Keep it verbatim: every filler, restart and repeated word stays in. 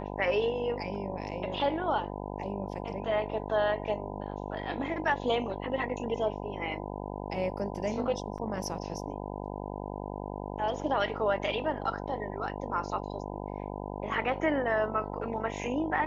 فايه ايوه كانت ايوه حلوه. ايوه كانت فاكراها. كانت كان بحب افلامه وبحب الحاجات اللي بيظهر فيها يعني. آه كنت بس ما دايما كنت بشوفه مع سعاد حسني. بس كده هوريك، هو تقريبا اكتر الوقت مع سعاد حسني. الحاجات الم- الممثلين بقى